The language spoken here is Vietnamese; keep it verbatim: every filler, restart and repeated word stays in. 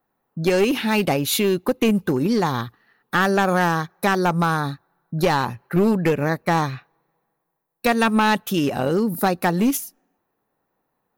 với hai đại sư có tên tuổi là Alara Kalama và Rudraka. Kalama thì ở Vaikalis,